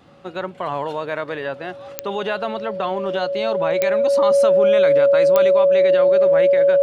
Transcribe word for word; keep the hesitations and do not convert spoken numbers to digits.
अगर हम पहाड़ों वगैरह पे ले जाते हैं तो वो ज़्यादा मतलब डाउन हो जाती हैं और भाई कह रहे हैं उनको सांस सा फूलने लग जाता है। इस वाली को आप लेके जाओगे तो भाई क्या